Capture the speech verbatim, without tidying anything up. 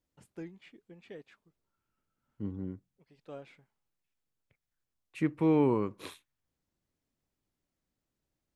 bastante antiético. Uhum. O que que tu acha? Tipo,